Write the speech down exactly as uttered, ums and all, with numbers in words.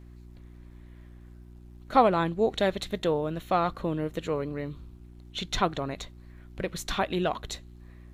Coraline walked over to the door in the far corner of the drawing-room. She tugged on it, but it was tightly locked.